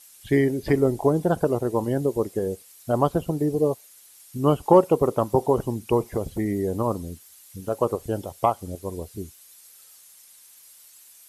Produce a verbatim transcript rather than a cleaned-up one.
Si, si lo encuentras, te lo recomiendo porque además es un libro, no es corto, pero tampoco es un tocho así enorme. Tendrá cuatrocientas páginas o algo así.